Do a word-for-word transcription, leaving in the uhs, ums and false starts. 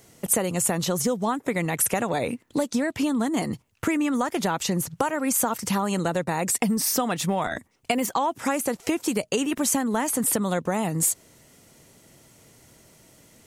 Setting essentials you'll want for your next getaway, like European linen, premium luggage options, buttery soft Italian leather bags, and so much more. And is all priced at fifty to eighty percent less than similar brands.